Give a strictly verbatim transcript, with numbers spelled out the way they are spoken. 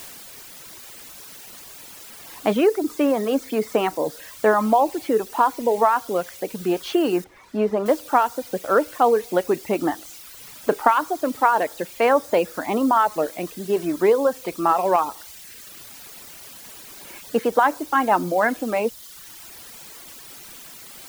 As you can see in these few samples, there are a multitude of possible rock looks that can be achieved using this process with Earth Colors liquid pigments. The process and products are fail-safe for any modeler and can give you realistic model rocks. If you'd like to find out more information,